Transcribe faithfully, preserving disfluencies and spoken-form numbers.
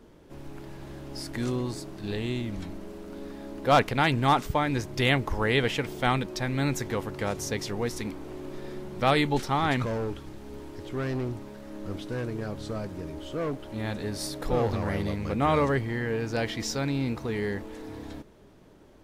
School's lame. God, can I not find this damn grave? I should have found it ten minutes ago, for God's sakes. You're wasting valuable time. It's cold. It's raining. I'm standing outside getting soaked. Yeah, it is cold oh, and raining, but not over here. It is actually sunny and clear.